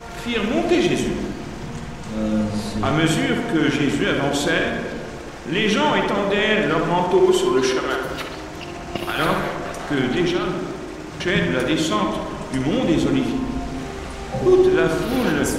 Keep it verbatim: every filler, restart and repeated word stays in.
firent monter Jésus. À mesure que Jésus avançait, les gens étendaient leurs manteaux sur le chemin, alors que déjà de la descente du mont des Oliviers. Toute la foule